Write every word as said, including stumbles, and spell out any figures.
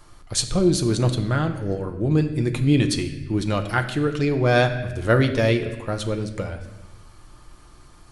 I suppose there was not a man or a woman in the community who was not accurately aware of the very day of Crasweller's birth.